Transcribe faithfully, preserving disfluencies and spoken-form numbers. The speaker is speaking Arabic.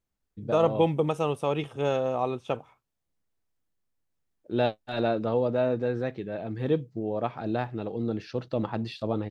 ده ضرب اه. بومب مثلا وصواريخ آه، على الشبح. لا لا، ده هو ده ده ذكي، ده قام هرب وراح قال لها احنا لو قلنا للشرطه ما حدش طبعا